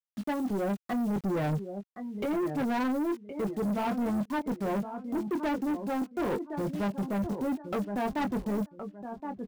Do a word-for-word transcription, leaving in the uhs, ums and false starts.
Zambia and Libya. In Harare, the Zimbabwean capital, Mister Douglas Wauchope was representative of South Africa